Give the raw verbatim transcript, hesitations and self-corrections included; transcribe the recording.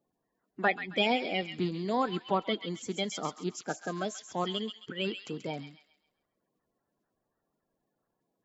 but there have been no reported incidents of its customers falling prey to them.